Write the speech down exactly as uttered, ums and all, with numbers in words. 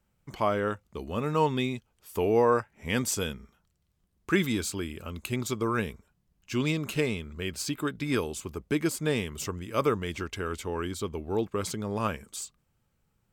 Empire, the one and only Thor Hansen. Previously on Kings of the Ring, Julian Kane made secret deals with the biggest names from the other major territories of the World Wrestling Alliance.